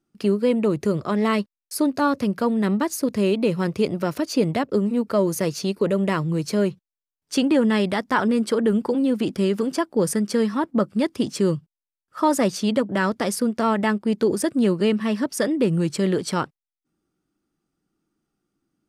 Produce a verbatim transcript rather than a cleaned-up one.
cứu game đổi thưởng online, Sunto thành công nắm bắt xu thế để hoàn thiện và phát triển đáp ứng nhu cầu giải trí của đông đảo người chơi. Chính điều này đã tạo nên chỗ đứng cũng như vị thế vững chắc của sân chơi hot bậc nhất thị trường. Kho giải trí độc đáo tại Sunto đang quy tụ rất nhiều game hay hấp dẫn để người chơi lựa chọn.